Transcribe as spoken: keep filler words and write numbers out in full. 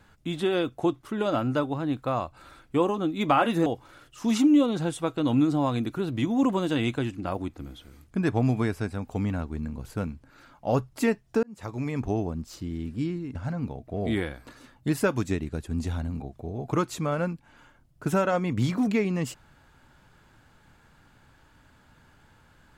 이제 곧 풀려난다고 하니까 여론은 이 말이 되고 수십 년을 살 수밖에 없는 상황인데 그래서 미국으로 보내자는 얘기까지 좀 나오고 있다면서요. 그런데 법무부에서 지금 고민하고 있는 것은 어쨌든 자국민 보호 원칙이 하는 거고 예. 일사부재리가 존재하는 거고 그렇지만은 그 사람이 미국에 있는 시...